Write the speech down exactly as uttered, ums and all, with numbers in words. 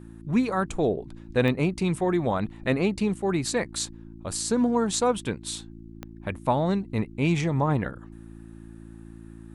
We are told that in eighteen forty-one and eighteen forty-six, a similar substance had fallen in Asia Minor.